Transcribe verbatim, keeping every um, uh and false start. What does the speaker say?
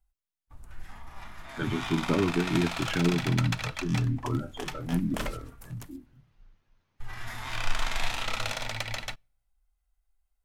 El resultado que había sellado con la anotación de Nicolás Otamendi para la Argentina.